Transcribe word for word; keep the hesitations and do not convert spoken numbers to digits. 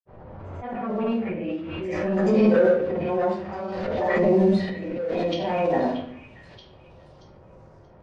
in China.